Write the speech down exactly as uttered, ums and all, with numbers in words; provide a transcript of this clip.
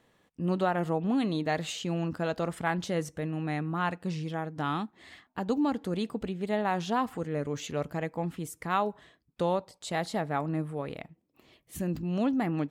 Nu doar românii, dar și un călător francez pe nume Marc Girardin aduc mărturii cu privire la jafurile rușilor care confiscau tot ceea ce aveau nevoie. Sunt mult mai multe